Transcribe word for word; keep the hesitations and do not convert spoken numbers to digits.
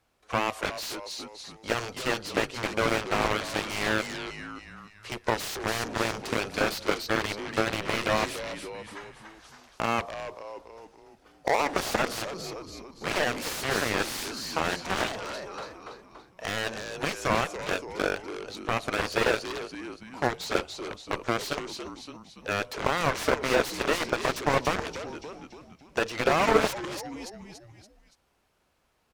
profits, young kids making a million dollars a year, people scrambling to invest with Bernie, Bernie Madoff. Uh, all of a sudden, we had serious hard times. And we thought that, uh, as Prophet Isaiah quotes a, a person, uh, tomorrow shall be as today, but much more abundant. That you could always